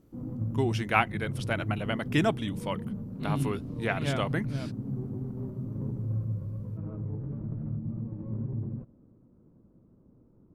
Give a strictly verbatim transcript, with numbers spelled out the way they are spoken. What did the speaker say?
gå sin gang i den forstand, at man lader være med at genoplive folk, der mm. har fået hjertestop, ja, ikke? Ja.